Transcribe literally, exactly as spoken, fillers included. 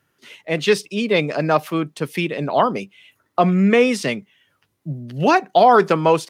and just eating enough food to feed an army. Amazing. What are the most